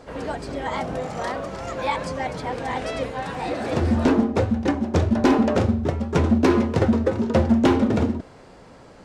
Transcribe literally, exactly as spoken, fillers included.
We got to do it everywhere. We had to go together, we had to do everything.